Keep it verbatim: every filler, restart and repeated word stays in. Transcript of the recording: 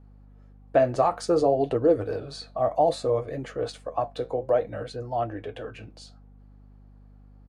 Benzoxazole derivatives are also of interest for optical brighteners in laundry detergents.